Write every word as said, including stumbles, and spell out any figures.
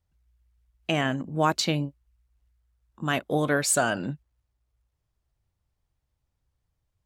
and watching my older son